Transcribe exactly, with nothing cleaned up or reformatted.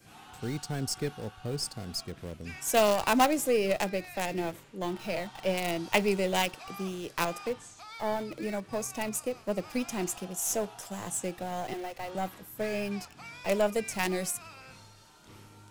Pre-time skip or post-time skip, Robin? So I'm obviously a big fan of long hair, and I really like the outfits on, you know, post-time skip. But the pre-time skip is so classical, and like I love the fringe, I love the tanners.